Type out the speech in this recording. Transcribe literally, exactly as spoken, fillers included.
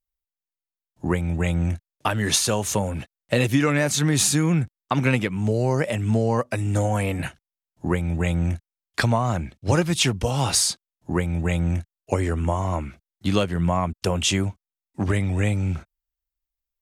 Ring, ring. I'm your cell phone, and if you don't answer me soon, I'm gonna get more and more annoying. Ring, ring. Come on, what if it's your boss? Ring, ring. Or your mom. You love your mom, don't you? Ring, ring.